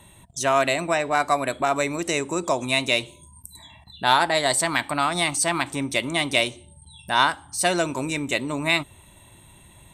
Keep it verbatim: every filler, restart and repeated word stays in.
Rồi để em quay qua con được ba bi muối tiêu cuối cùng nha anh chị. Đó, đây là sáng mặt của nó nha, sáng mặt nghiêm chỉnh nha anh chị. Đó, sớ lưng cũng nghiêm chỉnh luôn ha.